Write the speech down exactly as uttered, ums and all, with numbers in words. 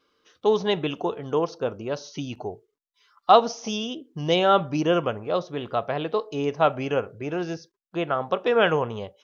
तो उसने बिल को इंडोर्स कर दिया सी को। अब सी नया बीरर बन गया उस बिल का। पहले तो ए था बीरर, बीरर जिसके नाम पर पेमेंट होनी है,